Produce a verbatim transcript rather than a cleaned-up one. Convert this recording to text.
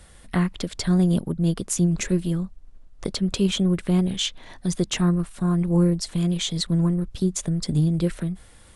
act of telling it would make it seem trivial. The temptation would vanish, as the charm of fond words vanishes when one repeats them to the indifferent.